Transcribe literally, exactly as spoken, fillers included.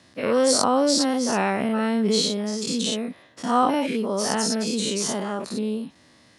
It was always my desire and my ambition as a teacher to help my people as my teachers had helped me.